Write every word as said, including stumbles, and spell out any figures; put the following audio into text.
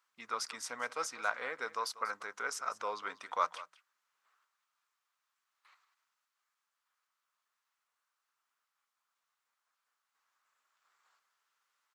y dos punto quince metros, y la E de dos punto cuarenta y tres a dos punto veinticuatro.